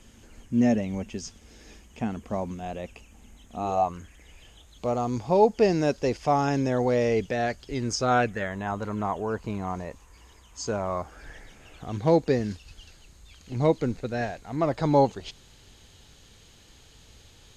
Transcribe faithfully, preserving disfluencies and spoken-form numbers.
netting, which is kind of problematic. Um, but I'm hoping that they find their way back inside there now that I'm not working on it. So I'm hoping, I'm hoping for that. I'm gonna come over here.